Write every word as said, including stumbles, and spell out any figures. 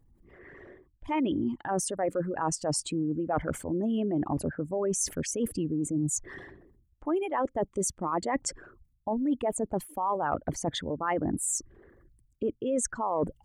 Penny, a survivor who asked us to leave out her full name and alter her voice for safety reasons, pointed out that this project only gets at the fallout of sexual violence. It is called